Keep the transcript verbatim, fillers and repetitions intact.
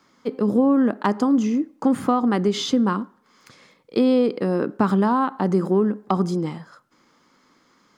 rôles attendus, conformes à des schémas, et euh, par là à des rôles ordinaires.